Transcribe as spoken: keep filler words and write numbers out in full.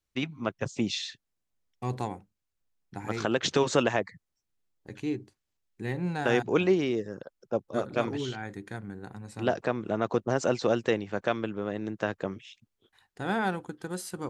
دي ما تكفيش، اه طبعا، ده ما حقيقي. تخلكش توصل لحاجة. اكيد. لان طيب قول لي. طب لا آه لا، كمل. قول عادي، كمل، لا انا لا سامع. كمل، انا كنت هسأل سؤال تاني فكمل بما ان انت هكمل. تمام، انا كنت بس